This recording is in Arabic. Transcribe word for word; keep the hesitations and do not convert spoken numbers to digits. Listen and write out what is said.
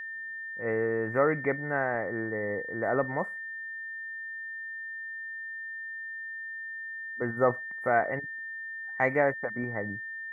آه، جار الجبنة اللي, اللي قلب مصر. بالظبط، فانت حاجة شبيهة دي.